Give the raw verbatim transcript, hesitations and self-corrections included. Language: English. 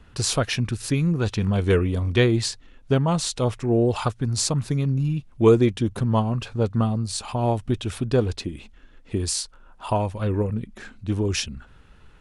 satisfaction to think that in my very young days there must, after all, have been something in me worthy to command that man's half-bitter fidelity, his half-ironic devotion.